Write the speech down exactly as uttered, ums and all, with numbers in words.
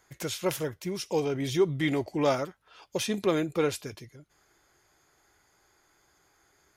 efectes refractius o de visió binocular o simplement per estètica.